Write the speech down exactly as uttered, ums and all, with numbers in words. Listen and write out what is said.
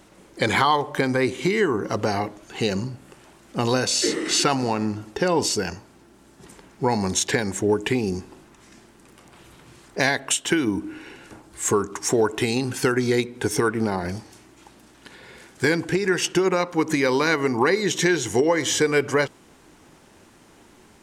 And how can they hear about him unless someone tells them? Romans ten fourteen. Acts two fourteen, thirty-eight to thirty-nine. Then Peter stood up with the eleven, raised his voice and addressed,